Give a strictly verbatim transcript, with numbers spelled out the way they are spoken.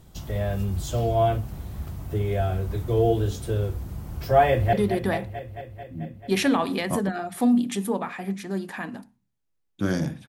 and so on. The uh, the goal is to try and have 对对对，也是老爷子的封笔之作吧，还是值得一看的。对。